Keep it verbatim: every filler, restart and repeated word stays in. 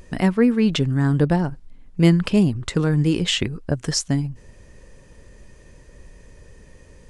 Every region round about, men came to learn the issue of this thing.